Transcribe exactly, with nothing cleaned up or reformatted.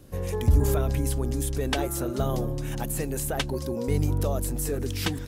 Do you find peace when you spend nights alone? I tend to cycle through many thoughts until the truth